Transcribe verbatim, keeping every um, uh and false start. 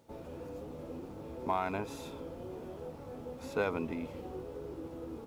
minus seventy